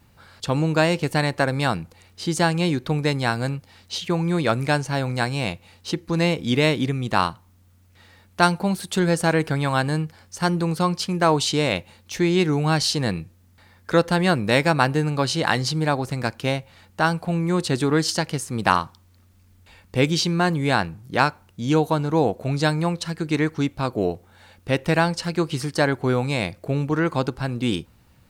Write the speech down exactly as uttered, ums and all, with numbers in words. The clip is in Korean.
전문가의 계산에 따르면 시장에 유통된 양은 식용유 연간 사용량의 십분의 일에 이릅니다. 땅콩 수출 회사를 경영하는 산둥성 칭다오시의 추이룽하 씨는 그렇다면 내가 만드는 것이 안심이라고 생각해 땅콩류 제조를 시작했습니다. 백이십만 위안, 약 이억 원으로 공장용 착유기를 구입하고 베테랑 착유 기술자를 고용해 공부를 거듭한 뒤